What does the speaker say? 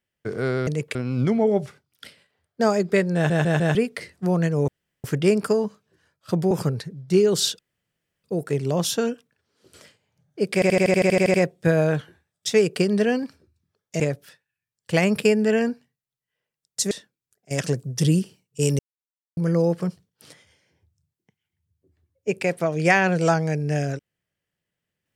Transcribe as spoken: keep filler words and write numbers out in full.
Uh, en ik, noem maar op. Nou, ik ben uh, Riek, woon in Overdinkel. Geboren deels ook in Losser. Ik, ik, ik, ik, ik heb uh, twee kinderen. Ik heb kleinkinderen. Twee, eigenlijk drie. Eén in me lopen. Ik heb al jarenlang een uh,